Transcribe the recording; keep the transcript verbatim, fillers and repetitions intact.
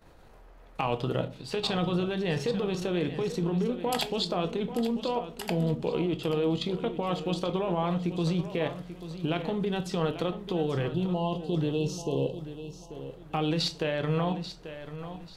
Autodrive. Se c'è una cosa del genere, se doveste avere questi problemi qua, spostate il punto un po', io ce l'avevo circa qua, spostatelo avanti, così che la combinazione trattore rimorchio deve essere all'esterno